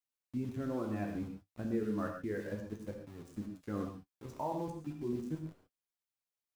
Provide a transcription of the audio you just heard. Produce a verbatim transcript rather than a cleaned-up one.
The internal anatomy, I may remark here, as dissecting is shown, was almost equally simple.